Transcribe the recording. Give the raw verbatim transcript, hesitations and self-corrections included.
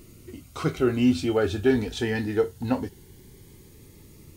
quicker and easier ways of doing it, so you ended up not with